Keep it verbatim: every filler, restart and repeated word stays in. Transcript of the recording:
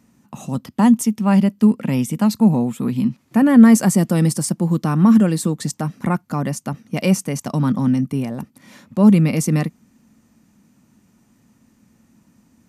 Hotpantsit vaihdettu reisitaskuhousuihin. Tänään naisasiatoimistossa puhutaan mahdollisuuksista, rakkaudesta ja esteistä oman onnen tiellä. Pohdimme esimerkiksi